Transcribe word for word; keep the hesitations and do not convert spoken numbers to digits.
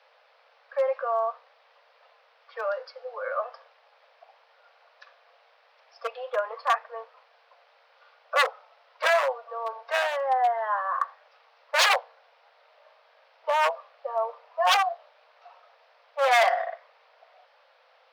Critical joy to the world. Sticky, don't attack me. Oh! No! No! No! No! No! No! No! Yeah!